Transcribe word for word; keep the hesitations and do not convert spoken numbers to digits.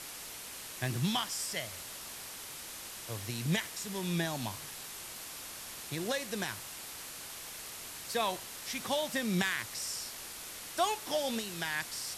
and must say of the Maximum Male Mod. He laid them out. So she called him Max. Don't call me Max.